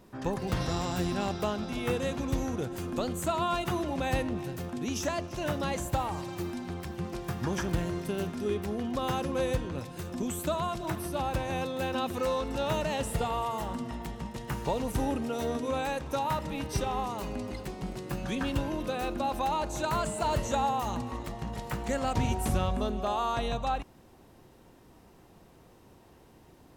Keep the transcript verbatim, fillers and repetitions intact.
Poco una bandiera e colore, pensai in un momento, ricetta maestà. Mo ci mette due pumarulelle, questa mozzarella e una fronna resta. Poi un forno voletta appicciare, due minuti e va faccia assaggiare, che la pizza mandai a vari.